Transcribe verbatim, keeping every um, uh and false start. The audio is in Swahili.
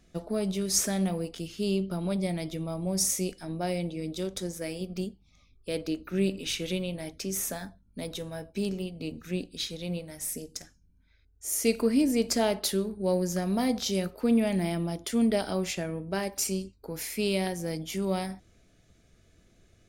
itakuwa juu sana wiki hii pamoja na Jumamosi ambayo ndiyo joto zaidi ya degree ishirini na tisa na Jumapili degree ishirini na sita. Siku hizi tatu wauza maji ya kunywa na ya matunda au sharubati, kofia za jua